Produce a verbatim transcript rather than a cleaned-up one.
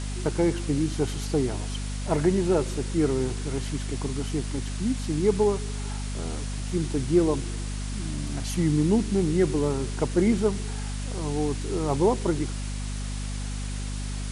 такая экспедиция состоялась. Организация первой российской кругосветной экспедиции не была каким-то делом сиюминутным, не было капризом, вот, а была продиктована